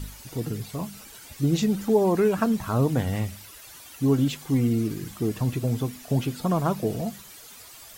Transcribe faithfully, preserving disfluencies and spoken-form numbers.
보도에서 민심 투어를 한 다음에 유월 이십구일 그 정치 공석 공식 선언하고